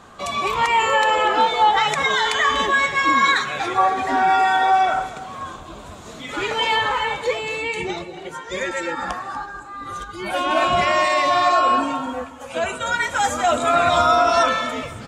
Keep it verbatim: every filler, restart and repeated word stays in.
저희 소원에서 왔어요.